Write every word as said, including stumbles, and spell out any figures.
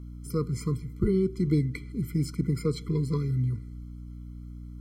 Step is something pretty big if he's keeping such a close eye on you.